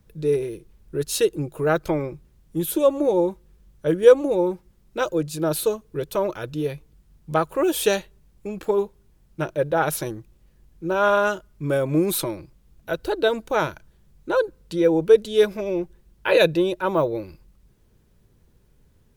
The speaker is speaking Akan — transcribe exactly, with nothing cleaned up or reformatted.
de rekye nkura tɔn. Nsuo mu o, awia mu o, na ogyina so retɔn adeɛ. Bakoro hyɛ mpo na ɛda asen, na maamu nson. Ɛtɔ da mpo a, na deɛ wɔbɛdie ho ayɛ den ama wɔn.